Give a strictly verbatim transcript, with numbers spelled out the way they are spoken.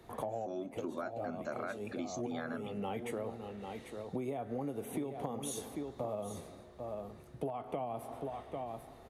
Fou trobat enterrat cristianament. We have one of the fuel pumps uh, uh, blocked off, blocked off.